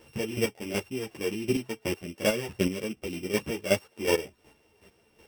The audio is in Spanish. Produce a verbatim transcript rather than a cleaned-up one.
debido a que el ácido clorhídrico concentrado genera el peligroso gas cloro.